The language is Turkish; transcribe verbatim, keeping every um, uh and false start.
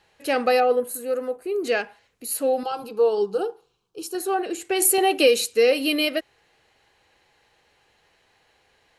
Bayağı olumsuz yorum okuyunca bir soğumam gibi oldu. İşte sonra üç beş sene geçti. Yeni eve